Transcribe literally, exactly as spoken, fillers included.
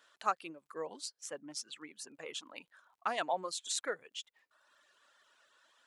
Talking of girls, said Missus Reeves impatiently, I am almost discouraged.